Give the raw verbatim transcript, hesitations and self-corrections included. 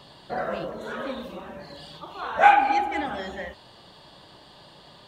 Wait, he's gonna lose it.